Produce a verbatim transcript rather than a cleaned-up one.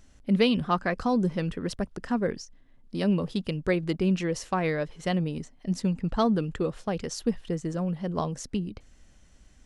In vain Hawkeye called to him to respect the covers. The young Mohican braved the dangerous fire of his enemies, and soon compelled them to a flight as swift as his own headlong speed.